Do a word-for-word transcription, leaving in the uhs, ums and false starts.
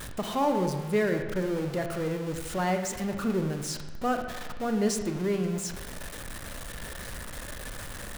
The hall was very prettily decorated with flags and accoutrements, but one missed the greens.